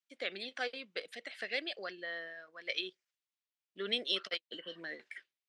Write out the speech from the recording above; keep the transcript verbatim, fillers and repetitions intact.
أنتِ تعمليه طيب فاتح في غامق والّا والّا إيه؟ لونين إيه طيب اللي في دماغِك؟